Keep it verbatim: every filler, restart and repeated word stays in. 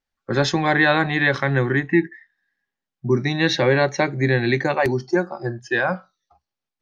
Osasungarria da nire jan-neurritik burdinez aberatsak diren elikagai guztiak kentzea?